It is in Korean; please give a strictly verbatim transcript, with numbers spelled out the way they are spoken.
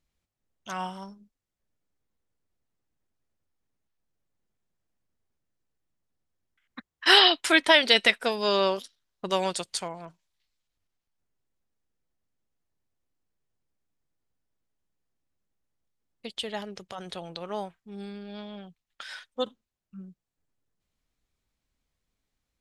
아, 풀타임 재테크부 너무 좋죠. 일주일에 한두 번 정도로? 음, 저- 음.